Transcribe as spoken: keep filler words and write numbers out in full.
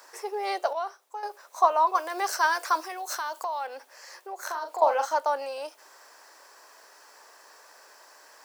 พี่เมย์แต่ว่าก็ขอร้องก่อนได้ไหมคะทำให้ลูกค้าก่อนลูกค้าโกรธแล้วค่ะตอนนี้